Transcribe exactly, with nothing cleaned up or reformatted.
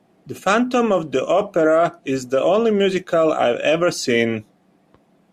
The Phantom of the Opera is the only musical I've ever seen.